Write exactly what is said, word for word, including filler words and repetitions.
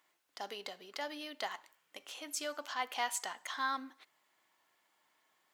w w w dot the kids yoga podcast dot com.